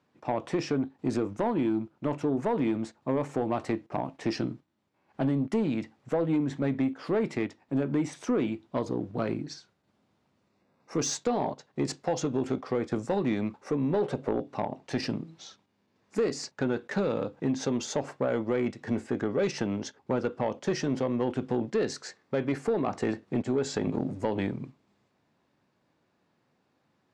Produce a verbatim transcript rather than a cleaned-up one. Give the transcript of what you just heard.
Partition is a volume, not all volumes are a formatted partition. And indeed, volumes may be created in at least three other ways. For a start, it's possible to create a volume from multiple partitions. This can occur in some software RAID configurations where the partitions on multiple disks may be formatted into a single volume.